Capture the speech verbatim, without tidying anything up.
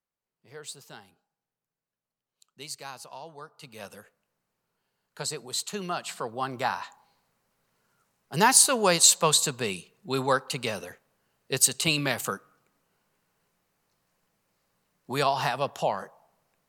Here's the thing. These guys all worked together because it was too much for one guy. And that's the way it's supposed to be. We work together. It's a team effort. We all have a part.